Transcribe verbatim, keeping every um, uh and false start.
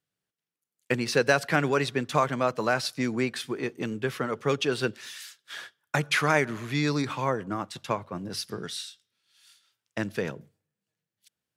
And he said that's kind of what he's been talking about the last few weeks in different approaches. And I tried really hard not to talk on this verse and failed.